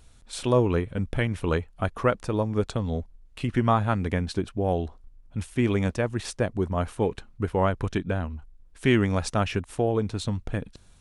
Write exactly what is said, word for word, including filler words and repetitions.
Slowly and painfully I crept along the tunnel, keeping my hand against its wall, and feeling at every step with my foot before I put it down, fearing lest I should fall into some pit.